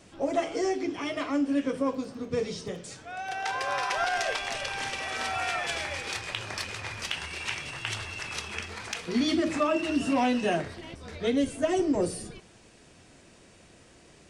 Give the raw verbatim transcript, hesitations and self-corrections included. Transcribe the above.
oder irgendeine andere Bevölkerungsgruppe richtet. Liebe Freundinnen und Freunde, wenn es sein muss,